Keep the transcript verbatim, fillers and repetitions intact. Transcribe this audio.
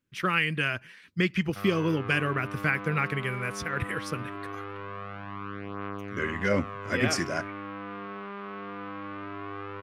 trying to make people feel a little better about the fact they're not going to get in that Saturday or Sunday card. There you go. I yeah. can see that.